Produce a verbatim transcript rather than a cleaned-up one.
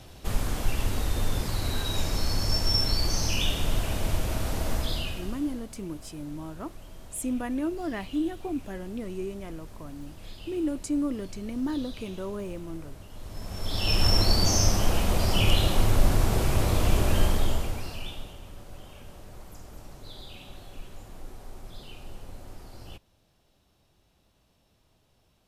Gima nyalo timo chieng' moro, Simba ne omor ahinya kuom paro ni Oyieyo nyalo konye, mi noting'o lotene malo kendo weye mondo odhi.